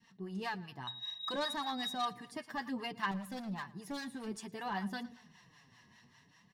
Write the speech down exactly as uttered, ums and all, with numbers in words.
또 이해합니다. 그런 상황에서 교체 카드 왜 다 안 썼냐? 이 선수 왜 제대로 안 썼냐?